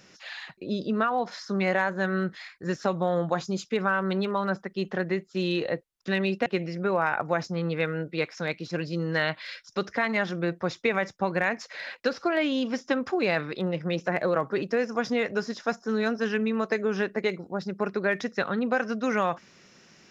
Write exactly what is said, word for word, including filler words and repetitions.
I, I mało w sumie razem ze sobą właśnie śpiewamy, nie ma u nas takiej tradycji, przynajmniej tak kiedyś była właśnie, nie wiem, jak są jakieś rodzinne spotkania, żeby pośpiewać, pograć. To z kolei występuje w innych miejscach Europy i to jest właśnie dosyć fascynujące, że mimo tego, że tak jak właśnie Portugalczycy, oni bardzo dużo